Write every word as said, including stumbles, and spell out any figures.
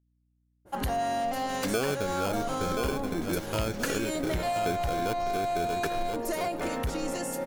Thank you, Jesus.